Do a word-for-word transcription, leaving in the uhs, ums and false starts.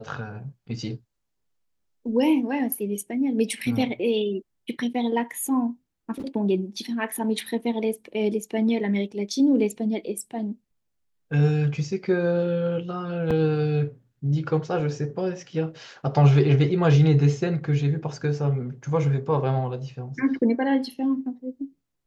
être euh, utile. Ouais, ouais, c'est l'espagnol. Mais tu préfères, Ouais. et, tu préfères l'accent. En fait, bon, il y a différents accents, mais tu préfères l'esp- euh, l'espagnol Amérique latine ou l'espagnol Espagne? Euh, tu sais que là, euh, dit comme ça, je sais pas ce qu'il y a. Attends, je vais, je vais imaginer des scènes que j'ai vues parce que ça, me- tu vois, je fais pas vraiment la différence. Ah, tu connais pas la différence en fait.